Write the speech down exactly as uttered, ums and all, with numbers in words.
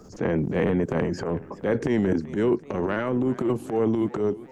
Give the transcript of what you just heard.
than, than anything. So that team is built around Luka, for Luka,